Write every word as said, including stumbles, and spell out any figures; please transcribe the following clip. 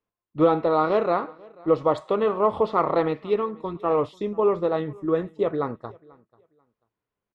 Durante la guerra, los bastones rojos arremetieron contra los símbolos de la influencia blanca.